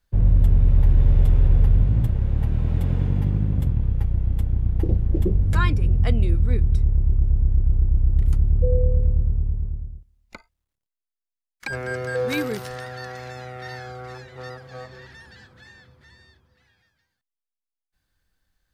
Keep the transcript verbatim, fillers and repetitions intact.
Finding a new route. Reroute.